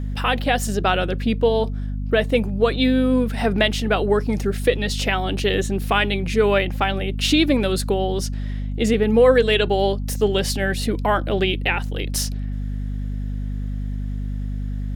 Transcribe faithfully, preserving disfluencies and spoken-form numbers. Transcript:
Podcast is about other people, but I think what you have mentioned about working through fitness challenges and finding joy and finally achieving those goals is even more relatable to the listeners who aren't elite athletes.